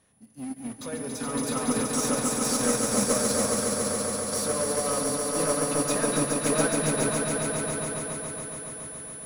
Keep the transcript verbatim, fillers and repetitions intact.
You, you play the tom-tom that sets the snare and the buzz off. So, um, you know, we contended to drive people